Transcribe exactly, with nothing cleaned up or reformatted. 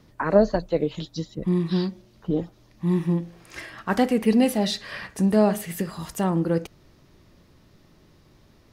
арван сард яг эхэлж ирсэн. Аа. Тийм. Аа. Одоо тэгээ тэрнээс хойш зөндөө бас хэсэг хугацаа өнгөрөөд